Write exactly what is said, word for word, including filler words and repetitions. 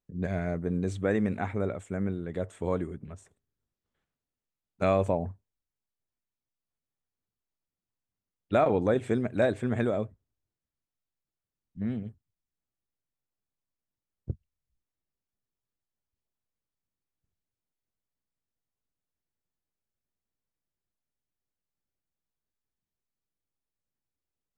ده بالنسبة لي من أحلى الأفلام اللي جت في هوليوود مثلا. اه طبعا. لا والله الفيلم، لا الفيلم حلو قوي. امم.